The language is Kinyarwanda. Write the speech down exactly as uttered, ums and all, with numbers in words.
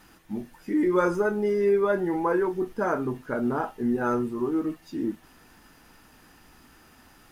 mukibaza niba nyuma yo gutandukana imyanzuro y'urukiko